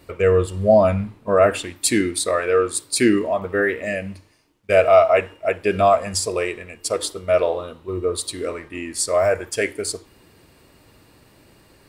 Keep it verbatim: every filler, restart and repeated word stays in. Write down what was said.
There was one, or actually two, sorry, there was two on the very end that uh, I, I did not insulate, and it touched the metal and it blew those two L E Ds. So I had to take this apart.